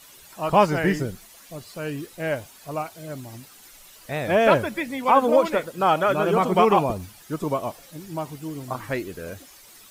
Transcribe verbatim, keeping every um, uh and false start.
Cars say, is decent. I'd say Air. I like Air, man. Air. Air. That's the Disney one. I haven't watched that. No, no, no. no you're, talking about one. you're talking about Up. Michael Jordan one. I hated Air.